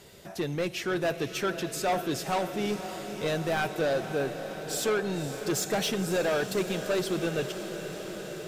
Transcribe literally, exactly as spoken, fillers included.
And make sure that the church itself is healthy and that the, the certain discussions that are taking place within the